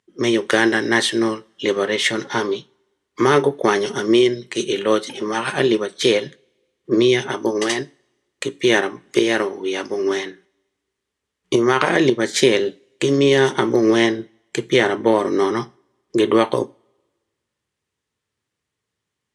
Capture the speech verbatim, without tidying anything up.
me Uganda National Liberation Army ma gukwanyo Amin ki i loc i mwaka alip acel mia abongwen ki pyera wiye abongwen. I mwaka alip acel ki mia abongwen ki pyera boro nono gidwoko